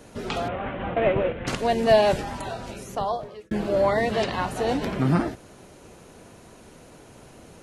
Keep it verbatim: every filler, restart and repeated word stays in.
Okay, wait. When the salt is more than acid, uh-huh.